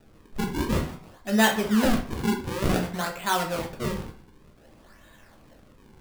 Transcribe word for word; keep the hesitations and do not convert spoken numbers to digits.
And that did not my caliber.